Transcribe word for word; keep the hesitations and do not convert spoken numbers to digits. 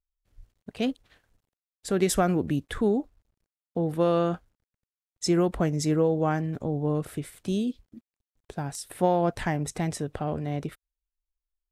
Okay, so this one would be two over zero point zero one over fifty plus four times ten to the power of negative